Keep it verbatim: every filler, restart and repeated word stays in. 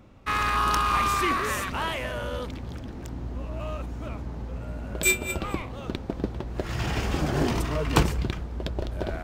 I see her smile.